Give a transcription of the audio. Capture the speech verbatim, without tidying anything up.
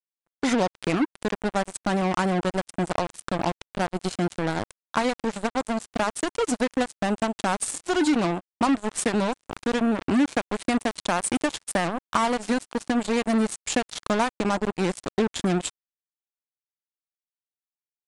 żłobkiem, który prowadzi z panią Anią Godlewską-Zaorską od prawie dziesięciu lat. A jak już wychodzę z pracy, to zwykle spędzam czas z rodziną. Mam dwóch synów, którym muszę poświęcać czas i też chcę, ale w związku z tym, że jeden jest przedszkolakiem, a drugi jest uczniem